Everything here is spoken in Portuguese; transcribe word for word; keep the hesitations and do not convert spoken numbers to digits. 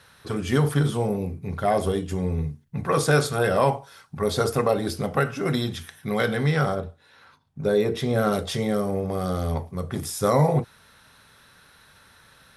Outro dia eu fiz um, um caso aí de um, um processo real, um processo trabalhista na parte jurídica, que não é nem minha área. Daí eu tinha, tinha uma, uma petição